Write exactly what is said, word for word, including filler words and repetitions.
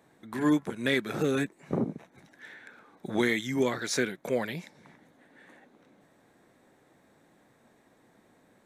group or neighborhood where you are considered corny,